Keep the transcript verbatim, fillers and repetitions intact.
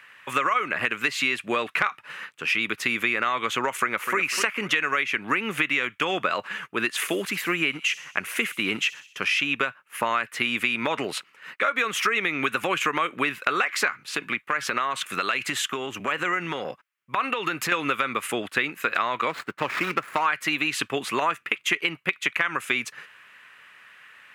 of their own ahead of this year's World Cup. Toshiba T V and Argos are offering a free second-generation Ring Video doorbell with its forty-three inch and fifty inch Toshiba Fire T V models. Go beyond streaming with the voice remote with Alexa. Simply press and ask for the latest scores, weather and more. Bundled until November fourteenth at Argos, the Toshiba Fire T V supports live picture-in-picture camera feeds